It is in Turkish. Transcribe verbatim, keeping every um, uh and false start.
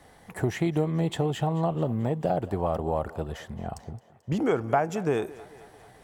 Köşeyi dönmeye çalışanlarla ne derdi var bu arkadaşın ya? Bilmiyorum, bence de